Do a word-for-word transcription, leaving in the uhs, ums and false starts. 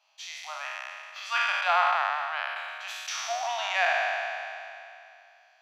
she's living. She's like the doctor, man. Just totally at